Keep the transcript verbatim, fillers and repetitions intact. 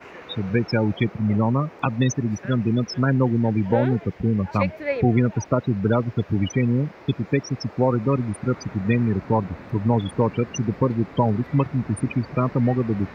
от две цяло и четири милиона, а днес е регистриран денят с най-много нови болни от април насам. Половината щати отбелязаха повишение, като Тексас и Флорида регистрират всекидневни рекорди. Прогнози сочат, че до първи октомври смъртните случаи в страната могат да